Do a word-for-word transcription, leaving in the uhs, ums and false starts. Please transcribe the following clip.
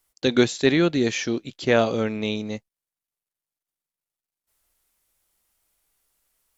da gösteriyordu ya şu IKEA örneğini.